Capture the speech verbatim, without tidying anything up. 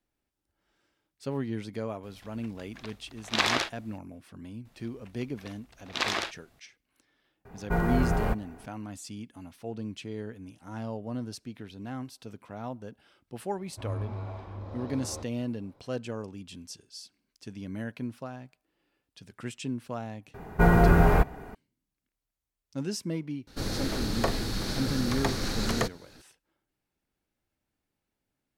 Several years ago, I was running late, which is not abnormal for me, to a big event at a big church. As I breezed in and found my seat on a folding chair in the aisle, one of the speakers announced to the crowd that before we started, we were going to stand and pledge our allegiances to the American flag, to the Christian flag, and to the Bible. Now, this may be something new, something you're familiar with.